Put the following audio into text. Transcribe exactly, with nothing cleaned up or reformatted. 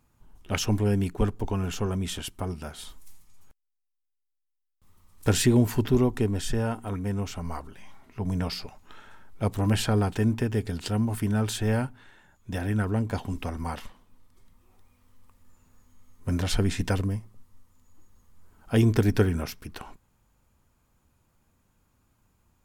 la sombra de mi cuerpo con el sol a mis espaldas. Persigo un futuro que me sea al menos amable, luminoso, la promesa latente de que el tramo final sea de arena blanca junto al mar. ¿Vendrás a visitarme? Hay un territorio inhóspito.